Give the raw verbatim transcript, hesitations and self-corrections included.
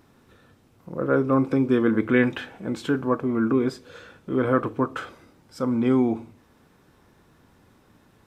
but I don't think they will be cleaned. Instead, what we will do is we will have to put some new